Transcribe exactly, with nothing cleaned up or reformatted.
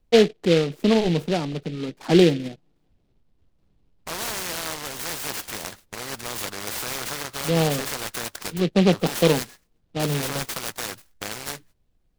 رايك في السينما المصرية عامة دلوقتي حاليا يعني؟ والله يا زي الزفت يعني وجهة نظري، بس هي الفكرة كمان ان في ده فلاتات كده. وجهة نظر تحترم فعلا في والله. شوية فلاتات فاهمني.